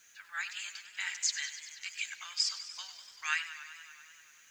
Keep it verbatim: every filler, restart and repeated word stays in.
The right-handed batsman can also bowl right.